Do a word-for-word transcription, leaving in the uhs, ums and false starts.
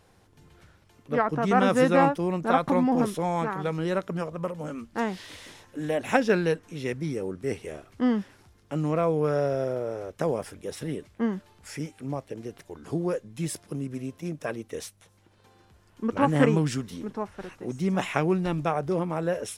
يعتبر زاد رقم مهم. نعم. لما هي رقم يعتبر مهم. أي. الحاجة الإيجابية والباهية أنه راهو توا في القصرين في المعتمدات الكل هو ديسبونيبيليتي نتاع لي تيست معناها موجودين متوفر وديما حاولنا نبعدوهم على